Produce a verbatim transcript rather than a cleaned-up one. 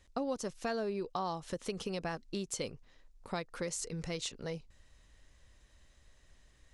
"Oh, what a fellow you are for thinking about eating," cried Chris impatiently.